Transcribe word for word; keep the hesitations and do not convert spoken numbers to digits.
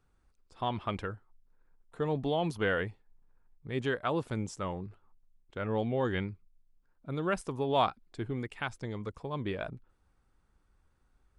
Tom Hunter, Colonel Blomsberry, Major Elphinstone, General Morgan, and the rest of the lot to whom the casting of the Columbiad